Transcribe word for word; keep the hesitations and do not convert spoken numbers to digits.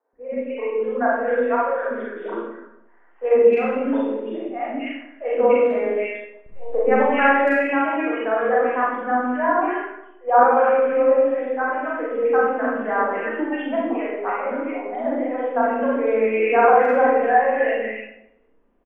che continua a dire ciò che condividiamo. E Dio mi condice, eh? Entonces, teníamos una serie de caminos, ya lo habíamos financiado, y ahora lo que quiero es el camino que sí está financiado. Ese es un business que está hecho, ¿eh? Es un camino que ya va a ser la realidad de